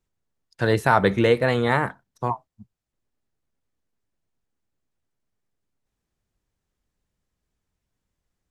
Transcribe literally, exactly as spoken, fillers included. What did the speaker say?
ทะเลสาบเล็กๆอะไรเงี้ยก็